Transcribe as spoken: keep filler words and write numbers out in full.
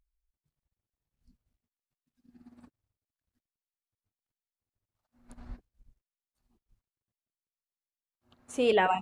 Sí, la